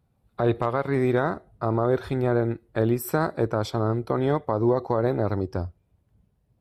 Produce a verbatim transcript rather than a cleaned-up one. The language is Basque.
Aipagarri dira Ama Birjinaren eliza eta San Antonio Paduakoaren ermita.